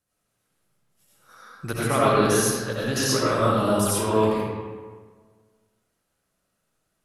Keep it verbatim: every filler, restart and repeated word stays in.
The trouble is that this grandma loves walking.